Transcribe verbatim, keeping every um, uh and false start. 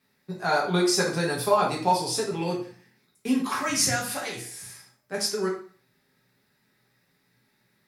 Uh, Luke seventeen and five, the apostles said to the Lord, increase our faith. That's the... Re-